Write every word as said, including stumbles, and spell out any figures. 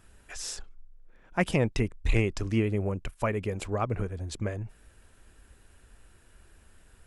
Yes. I can't take pay to lead anyone to fight against Robin Hood and his men.